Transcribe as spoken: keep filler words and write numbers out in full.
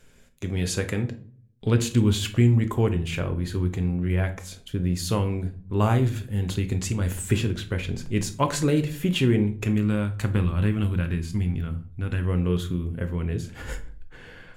Give me a second. Let's do a screen recording, shall we? So we can react to the song live and so you can see my facial expressions. It's Oxlade featuring Camila Cabello. I don't even know who that is. I mean, you know, not everyone knows who everyone is.